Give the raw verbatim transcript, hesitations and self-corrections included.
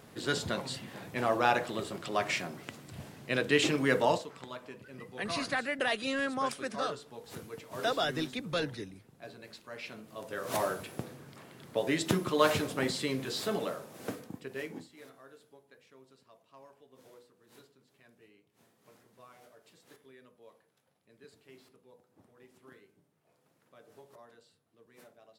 resistance in our radicalism collection. In addition, we have also collected in the book and she started dragging him off with her. Books in which artists use as an expression of their art. While these two collections may seem dissimilar, today we see an artist book that shows us how powerful the voice of resistance can be when combined artistically in a book. In this case, the book forty-three by the book artist Lorena Ballas.